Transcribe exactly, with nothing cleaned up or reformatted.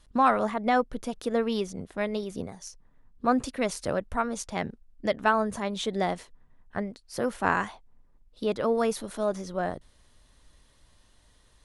Morrel had no particular reason for uneasiness. Monte Cristo had promised him that Valentine should live, and so far he had always fulfilled his word.